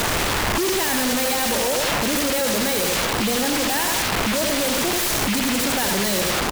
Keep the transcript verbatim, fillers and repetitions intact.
hisamen mayaɓo o rewi rewɓe nayo nde ganduɗa goto hen foof jogui sukaɓe nayo